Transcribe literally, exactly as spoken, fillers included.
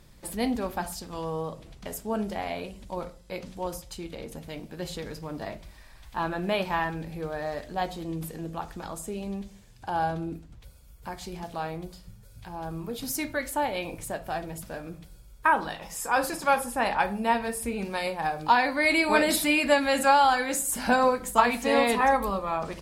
It's an indoor festival. It's one day, or it was two days, I think, but this year it was one day. Um, and Mayhem, who are legends in the black metal scene, um, actually headlined, um, which was super exciting, except that I missed them. Alice, I was just about to say, I've never seen Mayhem. I really want to see them as well. I was so excited. I feel terrible about it